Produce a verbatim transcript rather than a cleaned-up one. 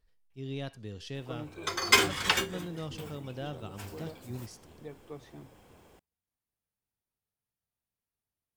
עיריית באר שבע, עמותת בני נוער שוחר מדע ועמותת יוניסטרים.